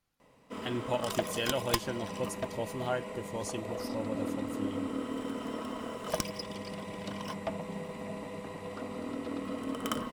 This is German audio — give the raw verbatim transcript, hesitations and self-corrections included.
Ein paar Offizielle heucheln noch kurz Betroffenheit, bevor sie im Hubschrauber davonfliegen.